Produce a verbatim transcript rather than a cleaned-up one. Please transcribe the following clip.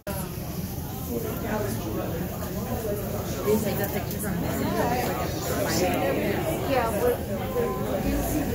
These take the pictures from this. Yeah.